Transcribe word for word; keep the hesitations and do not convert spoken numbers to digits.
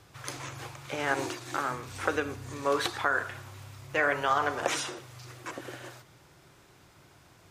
And um, for the most part, they're anonymous.